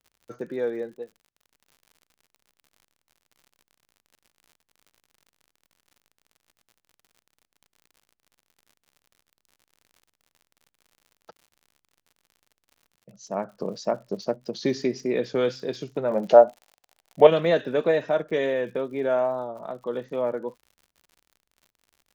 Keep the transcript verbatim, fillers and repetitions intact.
cepillo de dientes. Exacto, exacto, exacto. Sí, sí, sí, eso es, eso es fundamental. Bueno, mira, te tengo que dejar que tengo que ir a- al colegio a recoger.